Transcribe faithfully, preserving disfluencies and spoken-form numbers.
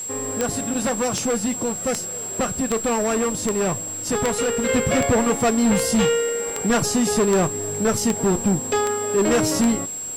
Merci de nous avoir choisi qu'on fasse partie de ton royaume, Seigneur. C'est pour cela que nous te prions pour nos familles aussi. Merci, Seigneur. Merci pour tout. Et merci